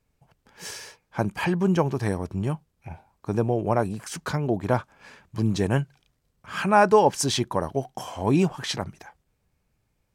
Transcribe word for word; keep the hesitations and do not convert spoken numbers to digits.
한 팔 분 정도 되거든요. 근데 뭐 워낙 익숙한 곡이라 문제는 하나도 없으실 거라고 거의 확실합니다.